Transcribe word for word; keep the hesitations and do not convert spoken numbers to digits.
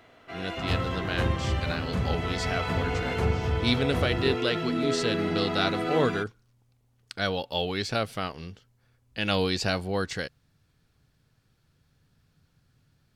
at the end of the match, and I will always have Portrait. Even if I did like what you said and build out of order, I will always have Fountain and always have Wartrait.